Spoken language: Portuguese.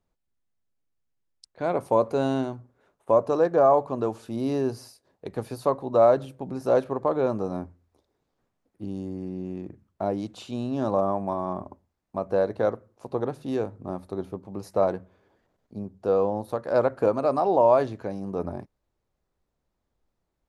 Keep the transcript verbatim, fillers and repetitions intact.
Cara, foto é, foto é legal. Quando eu fiz. É que eu fiz faculdade de publicidade e propaganda, né? E aí tinha lá uma matéria que era fotografia, né? Fotografia publicitária. Então, só que era câmera analógica ainda, né?